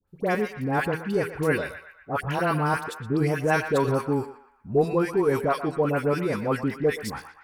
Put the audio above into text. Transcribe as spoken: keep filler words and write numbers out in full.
प्रचारित नाटकीय थ्रिलर अठार मार्च दुई हजार चौध को मुम्बईको एउटा उपनगरीय मल्टिप्लेक्समा